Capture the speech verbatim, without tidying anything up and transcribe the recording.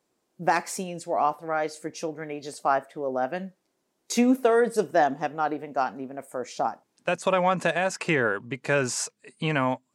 vaccines were authorized for children ages five to eleven. Two-thirds of them have not even gotten even a first shot. That's what I wanted to ask here because, you know,